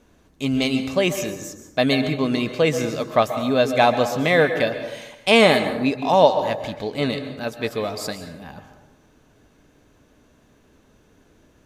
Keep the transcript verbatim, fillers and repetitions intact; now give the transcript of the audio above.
in many places, by many people in many places across the U S, God bless America, and we all have people in it. That's basically what I was saying.